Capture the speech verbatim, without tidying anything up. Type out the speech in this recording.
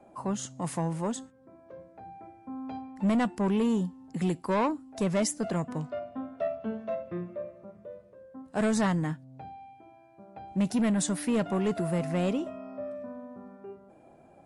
ο φόβος, με ένα πολύ γλυκό και ευαίσθητο τρόπο. Ροζάνα, με κείμενο Σοφία Πολίτου Βερβέρη